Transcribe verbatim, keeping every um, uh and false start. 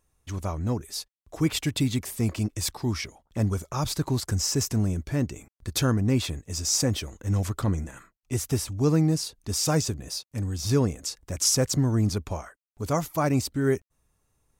without notice. Quick strategic thinking is crucial, and with obstacles consistently impending, determination is essential in overcoming them. It's this willingness, decisiveness, and resilience that sets Marines apart. With our fighting spirit,